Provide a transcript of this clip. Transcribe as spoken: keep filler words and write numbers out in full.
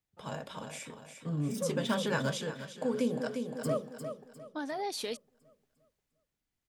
跑来跑去，嗯，基本上这两个是固定的。嗯。哇，他在学